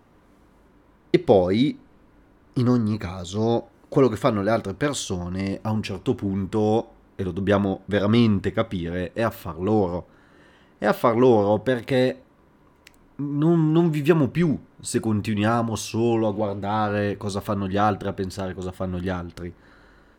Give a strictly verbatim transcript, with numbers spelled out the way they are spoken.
E poi, in ogni caso, quello che fanno le altre persone a un certo punto, e lo dobbiamo veramente capire, è affar loro. È affar loro perché non, non viviamo più se continuiamo solo a guardare cosa fanno gli altri, a pensare cosa fanno gli altri.